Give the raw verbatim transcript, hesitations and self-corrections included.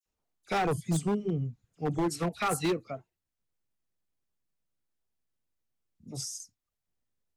Cara, eu fiz um, um hamburguesão caseiro, cara. Nossa.